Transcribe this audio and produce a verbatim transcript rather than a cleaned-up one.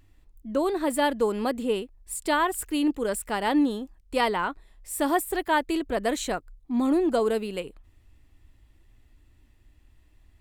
दोन हजार दोन मध्ये स्टार स्क्रीन पुरस्कारांनी त्याला 'सहस्त्रकातील प्रदर्शक' म्हणून गौरविले.